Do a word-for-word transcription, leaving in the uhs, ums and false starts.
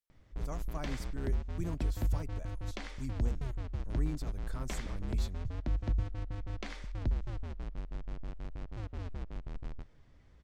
With our fighting spirit, we don't just fight battles, we win them. Marines are the constant our nation...